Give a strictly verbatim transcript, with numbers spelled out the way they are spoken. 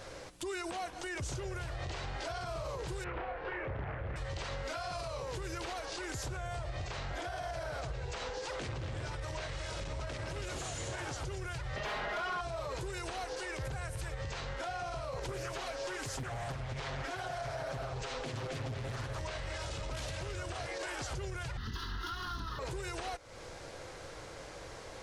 Do you want me to shoot it? No. Do you want me to? No. Do you want me to slam? Yeah. Get out the way, get out the way. Do you want me to shoot it? No. Do you want me to pass it? No. Do you want me to slam? Yeah. Get out the way, get out the way. Do you want me to shoot it? Do you want?